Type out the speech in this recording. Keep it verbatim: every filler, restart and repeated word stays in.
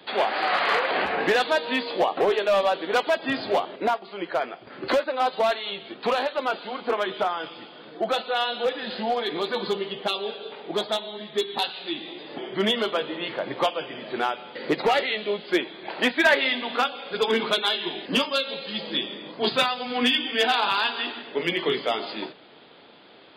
birafatiswa oya ndababaze birafatiswa nta gusunikana twese ngaho twarize turaheza amashuri turabalisansi ugasanga weje ishuri nose gusoma igitabo ugasanga urize pasi dunime badilika ni kwa badilitse natwe itwahindutse isi irahinduka zizo guhinduka nayo niyo mwe dufise usanga umuntu yigume hahandi ngo miniko lisansi